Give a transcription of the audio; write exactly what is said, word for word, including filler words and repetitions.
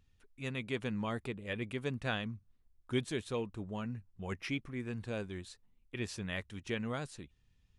in a given market at a given time, goods are sold to one more cheaply than to others. It is an act of generosity.